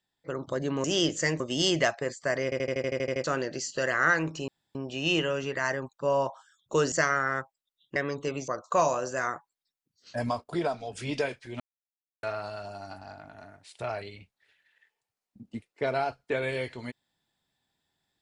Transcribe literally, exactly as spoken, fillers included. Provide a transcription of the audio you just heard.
per un po' di musica, senza vita, per stare, non so, nei ristoranti, in giro, girare un po' cosa, veramente visto qualcosa. Eh, ma qui la movida è più una, stai, di carattere, come